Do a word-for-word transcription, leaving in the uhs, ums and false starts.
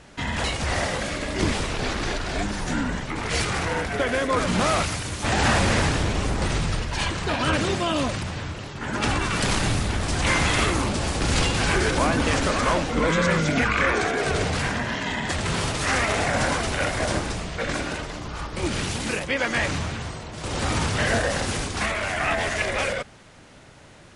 ¡Tenemos más! ¡Tomad humo! ¿Cuál de estos monstruos es el siguiente? ¡Revíveme!